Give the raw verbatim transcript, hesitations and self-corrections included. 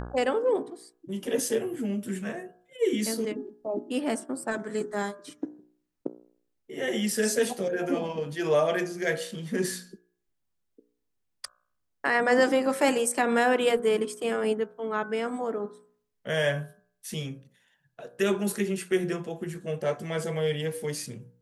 Cresceram juntos. E cresceram juntos, né? E é isso. Meu Deus, que responsabilidade. E é isso, essa é a história do, de Laura e dos gatinhos. Ah, mas eu fico feliz que a maioria deles tenham ido para um lar bem amoroso. É, sim. Tem alguns que a gente perdeu um pouco de contato, mas a maioria foi sim.